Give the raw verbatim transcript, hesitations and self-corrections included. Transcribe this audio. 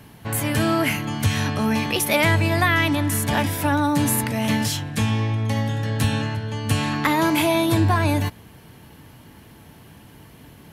To or erase every line and start from scratch. I'm hanging by a